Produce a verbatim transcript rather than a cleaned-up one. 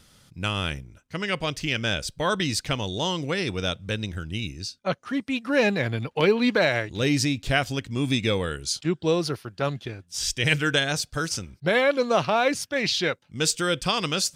nine. Coming up on T M S, Barbie's come a long way without bending her knees. A creepy grin and an oily bag. Lazy Catholic moviegoers. Duplos are for dumb kids. Standard-ass person. Man in the high spaceship. Mister Autonomous,